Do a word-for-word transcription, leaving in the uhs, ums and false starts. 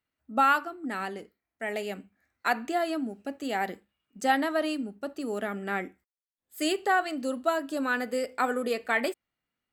பாகம் நாலு பிரளயம் அத்தியாயம் முப்பத்தி ஆறு. ஜனவரி முப்பத்தி ஓராம் நாள். சீதாவின் துர்பாக்கியமானது அவளுடைய கடை